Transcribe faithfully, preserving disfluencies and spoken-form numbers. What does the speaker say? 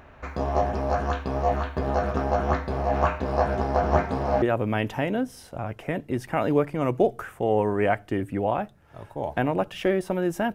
The other maintainers, uh, Kent is currently working on a book for reactive U I. Oh, cool. And I'd like to show you some of the examples.